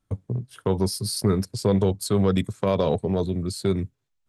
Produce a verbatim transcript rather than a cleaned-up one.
Ich glaube, das ist eine interessante Option, weil die Gefahr da auch immer so ein bisschen